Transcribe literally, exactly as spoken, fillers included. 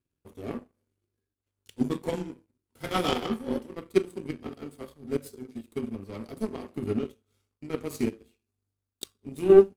da, und bekommen keinerlei Antwort. Und am Telefon wird man einfach letztendlich, könnte man sagen, einfach mal abgewendet und mehr passiert nicht. Und so